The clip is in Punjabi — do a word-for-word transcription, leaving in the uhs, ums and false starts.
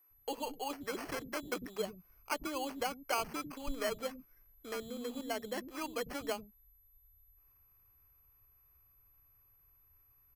ਉਹ ਉਸਦੇ ਸਿਰ ਤੇ ਡਿੱਗ ਗਿਆ ਅਤੇ ਉਸਦਾ ਕਾਫੀ ਖੂਨ ਵਹਿ ਗਿਆ। ਮੈਨੂੰ ਨਹੀਂ ਲੱਗਦਾ ਕਿ ਉਹ ਬਚੇਗਾ।